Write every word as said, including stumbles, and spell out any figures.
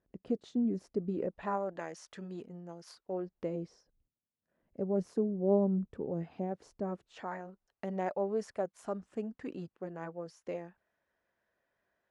The kitchen used to be a paradise to me in those old days. It was so warm to a half-starved child, and I always got something to eat when I was there.